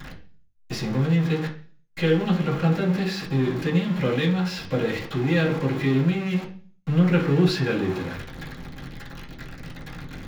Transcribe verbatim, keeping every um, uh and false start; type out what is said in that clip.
ese inconveniente, que algunos de los cantantes eh, tenían problemas para estudiar porque el MIDI no reproduce la letra.